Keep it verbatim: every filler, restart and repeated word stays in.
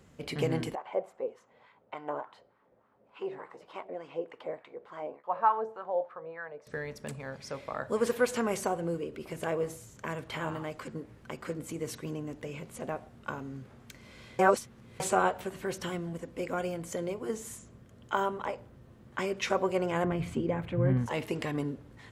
to get mm-hmm. into that headspace and not hate her, because you can't really hate the character you're playing. Well, how was the whole premiere and experience been here so far? Well, it was the first time I saw the movie because I was out of town and I couldn't I couldn't see the screening that they had set up. Um, I, was, I saw it for the first time with a big audience, and it was um, I I had trouble getting out of my seat afterwards. Mm. I think I'm in